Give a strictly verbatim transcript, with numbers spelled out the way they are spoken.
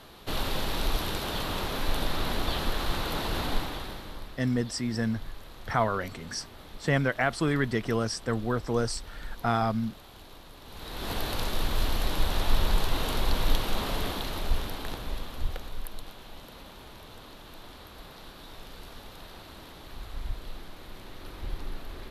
and mid-season power rankings. Sam, they're absolutely ridiculous. They're worthless. Um,